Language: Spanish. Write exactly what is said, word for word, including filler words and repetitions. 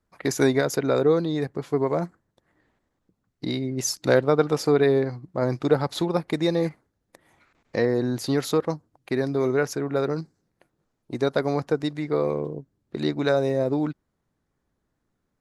que se dedicaba a ser ladrón y después fue papá. Y s- la verdad trata sobre aventuras absurdas que tiene el señor Zorro queriendo volver a ser un ladrón. Y trata como esta típica película de adulto.